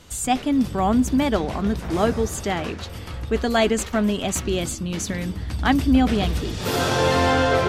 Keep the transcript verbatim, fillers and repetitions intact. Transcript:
second bronze medal on the global stage. With the latest from the S B S Newsroom, I'm Camille Bianchi.